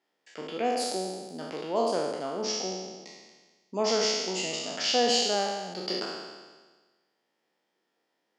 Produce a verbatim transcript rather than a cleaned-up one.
po turecku, na podłodze lub na łóżku. Możesz usiąść na krześle, dotyk